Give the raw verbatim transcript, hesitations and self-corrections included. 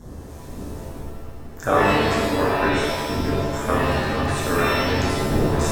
Thousands of workers moved from surroundings